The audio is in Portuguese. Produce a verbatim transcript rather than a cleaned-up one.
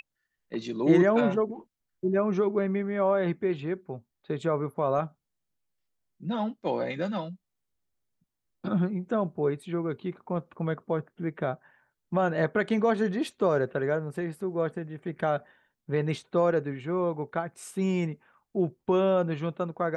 É de luta? Ele é um jogo, ele é um jogo MMORPG, pô. Você já ouviu falar? Não, pô, ainda não. Então, pô, esse jogo aqui, que con- como é que eu posso explicar? Mano, é pra quem gosta de história, tá ligado? Não sei se tu gosta de ficar vendo a história do jogo, cutscene, upando, juntando com a